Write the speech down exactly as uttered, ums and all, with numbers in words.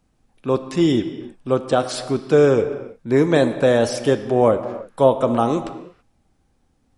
รถทีบรถจักรสกูตเตอร์หรือแม้แต่สเก็ตบอร์ดก็กำลัง